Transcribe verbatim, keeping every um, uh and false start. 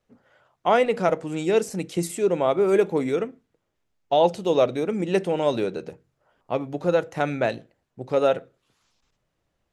Aynı karpuzun yarısını kesiyorum abi, öyle koyuyorum. altı dolar diyorum, millet onu alıyor dedi. Abi bu kadar tembel, bu kadar